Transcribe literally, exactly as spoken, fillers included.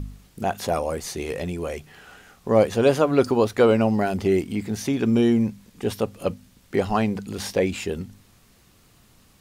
That's how I see it anyway. Right, so let's have a look at what's going on around here. You can see the moon just up, up behind the station.